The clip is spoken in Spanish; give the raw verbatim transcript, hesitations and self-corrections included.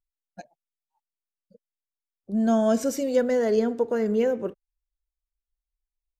No, eso sí ya me daría un poco de miedo porque